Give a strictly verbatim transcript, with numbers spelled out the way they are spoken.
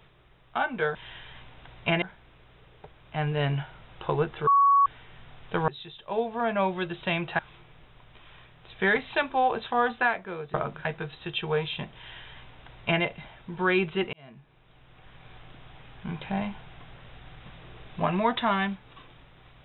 under and and then pull it through. The rug is just over and over the same time. It's very simple as far as that goes, rug type of situation, and it braids it in. Okay, one more time.